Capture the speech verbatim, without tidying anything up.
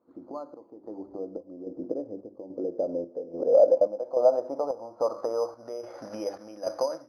veinticuatro. ¿Qué te gustó del dos mil veintitrés? Este es completamente libre, ¿vale? También recordarles, chicos, que es un sorteo de diez mil coins.